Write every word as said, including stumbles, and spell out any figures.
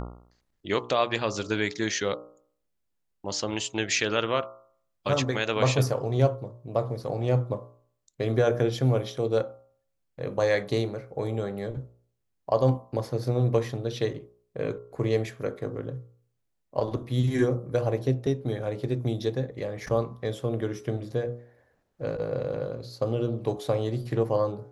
Yok da abi hazırda bekliyor şu an. Masamın üstünde bir şeyler var. Tamam Acıkmaya da bek bak başladım. mesela onu yapma. Bak mesela onu yapma. Benim bir arkadaşım var işte o da e, bayağı gamer oyun oynuyor. Adam masasının başında şey e, kuru yemiş bırakıyor böyle. Alıp yiyor ve hareket de etmiyor. Hareket etmeyince de yani şu an en son görüştüğümüzde e, sanırım doksan yedi kilo falandı.